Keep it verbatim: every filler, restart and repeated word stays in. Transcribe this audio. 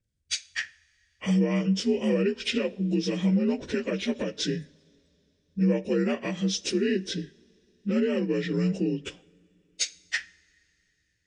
Abantu abarikukira kuguza hamwe n'okuteeka capati nibakorera aha street nari aha rubaju rw'enguuto.